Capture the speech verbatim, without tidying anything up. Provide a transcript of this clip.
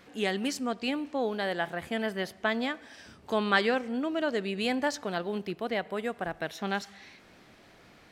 y al mismo tiempo una de las regiones de España con mayor número de viviendas con algún tipo de apoyo para personas